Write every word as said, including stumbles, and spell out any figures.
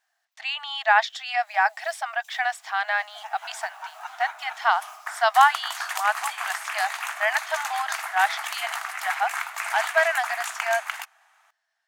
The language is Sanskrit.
त्रीणि राष्ट्रियव्याघ्रसंरक्षणस्थानानि अपि सन्ति, तत् यथा सवाई माधोपुरस्य रणथम्बोर राष्ट्रियनिकुञ्जः, अल्वरनगरस्य